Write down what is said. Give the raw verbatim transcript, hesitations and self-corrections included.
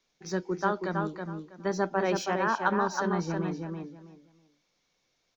executar el camí, desapareixerà amb el sanejament.